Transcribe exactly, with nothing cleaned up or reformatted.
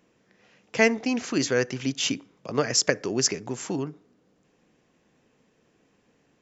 Canteen food is relatively cheap but not expect to always get good food